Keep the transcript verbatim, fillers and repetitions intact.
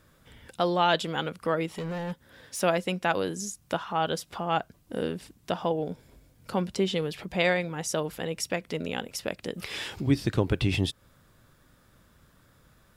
a large amount of growth in there. So I think that was the hardest part of the whole competition, was preparing myself and expecting the unexpected. With the competitions,